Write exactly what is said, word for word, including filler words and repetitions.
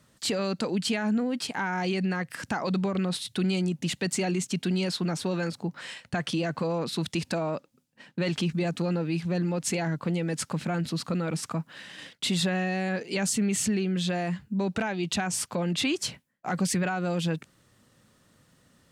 to utiahnuť a jednak tá odbornosť tu nie, tí špecialisti tu nie sú na Slovensku takí, ako sú v týchto veľkých biatlonových veľmociach ako Nemecko, Francúzsko, Norsko. Čiže ja si myslím, že bol pravý čas skončiť. Ako si vravel, že